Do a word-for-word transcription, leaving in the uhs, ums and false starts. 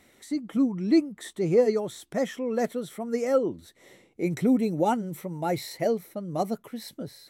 include links to hear your special letters from the elves, including one from myself and Mother Christmas.